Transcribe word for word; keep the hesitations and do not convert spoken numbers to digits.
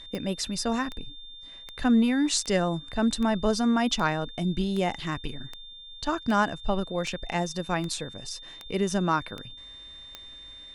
It makes me so happy. Come nearer still, come to my bosom, my child, and be yet happier. Talk not of public worship as divine service. It is a mockery.